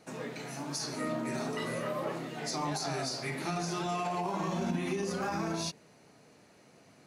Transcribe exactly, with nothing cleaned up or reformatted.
The song says, because the Lord is my shepherd.